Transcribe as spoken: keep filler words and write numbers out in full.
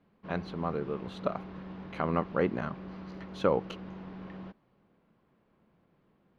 and some other little stuff coming up right now. So